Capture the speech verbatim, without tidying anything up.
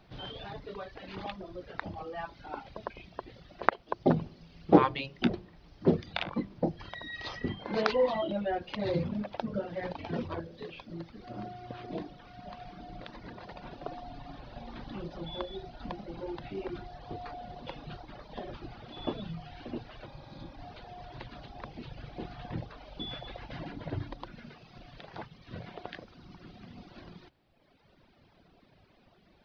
拉冰。Label on M L K. We're gonna have to have additional.